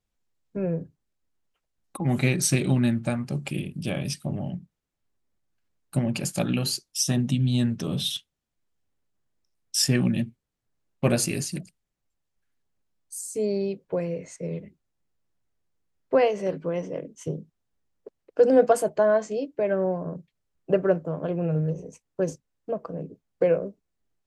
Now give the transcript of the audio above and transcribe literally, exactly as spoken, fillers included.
Mm, Como que se unen tanto que ya es como, como que hasta los sentimientos se unen, por así decirlo. sí, puede ser. Puede ser, puede ser, sí. Pues no me pasa tan así, pero de pronto, algunas veces, pues no con él, pero